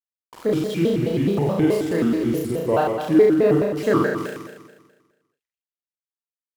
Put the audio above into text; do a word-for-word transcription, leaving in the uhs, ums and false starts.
Christian people